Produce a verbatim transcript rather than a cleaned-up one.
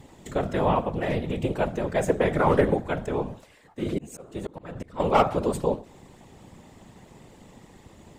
करते हो, आप अपने एडिटिंग करते हो, कैसे बैकग्राउंड रिमूव करते हो, तो इन सब चीज़ों को मैं दिखाऊंगा आपको दोस्तों।